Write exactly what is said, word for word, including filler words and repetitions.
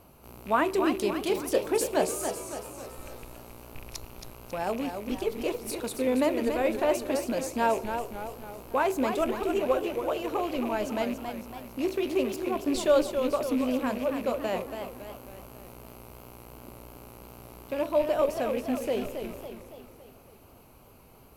Why do we give gifts at Christmas? Well, we, we give gifts because we remember the very first Christmas. Now, wise men, do you want to come here? What, what are you holding, wise men? You three kings, come up and show us. You've got something in your hand. What have you got there? Do you want to hold it up so everybody can see?